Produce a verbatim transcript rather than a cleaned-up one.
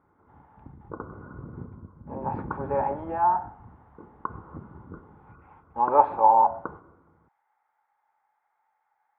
La scuderia non lo so.